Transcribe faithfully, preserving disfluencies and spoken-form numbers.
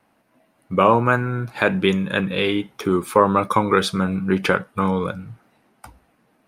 Baumann had been an aide to former Congressman Richard Nowlan.